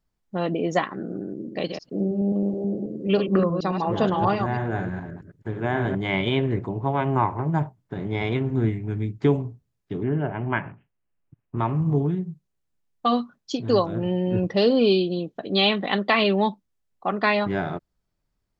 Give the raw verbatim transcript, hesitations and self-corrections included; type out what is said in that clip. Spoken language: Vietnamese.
ờ, để giảm cái lượng đường trong máu cho Dạ, nó thực ấy không? ra là thực ra là nhà em thì cũng không ăn ngọt lắm đâu, tại nhà em người người miền Trung, chủ yếu là ăn mặn, mắm muối. Ơ, chị tưởng Dạ, thế thì phải nhà em phải ăn cay đúng không? Có ăn cay không? dạ